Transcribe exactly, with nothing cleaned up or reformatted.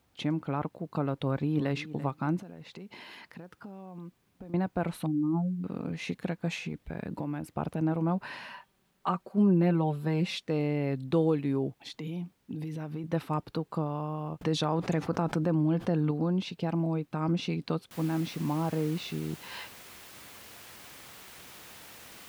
asociem clar cu călătoriile și cu vacanțele, știi? Cred că pe mine personal și cred că și pe Gomez, partenerul meu, acum ne lovește doliu, știi? Vis-a-vis de faptul că deja au trecut atât de multe luni și chiar mă uitam și tot spuneam și Marei și